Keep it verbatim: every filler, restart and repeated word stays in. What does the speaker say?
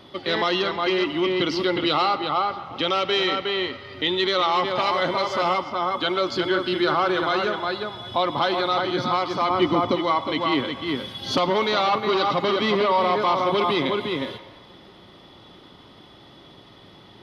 M I am के youth president Bihar Bihar जनाबे engineer Aftab Ahmad साहब general secretary Bihar M I am और भाई जनाब इसहाक साहब की गुफ्तगू आपने की है। सबों ने आपको यह खबर दी है और आप बाखबर भी हैं।